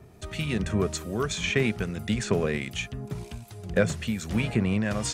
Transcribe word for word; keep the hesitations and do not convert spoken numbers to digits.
S P into its worst shape in the diesel age. S P's weakening and a